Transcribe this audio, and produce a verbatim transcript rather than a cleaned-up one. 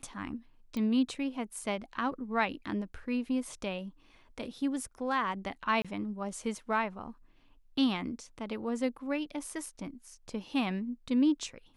time, Dmitri had said outright on the previous day that he was glad that Ivan was his rival, and that it was a great assistance to him, Dmitri,